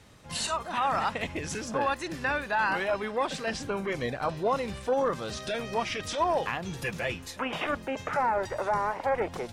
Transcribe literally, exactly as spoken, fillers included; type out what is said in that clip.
Shock horror. It is, isn't it? Oh, I didn't know that. We, uh, we wash less than women, and one in four of us don't wash at all. And debate. We should be proud of our heritage.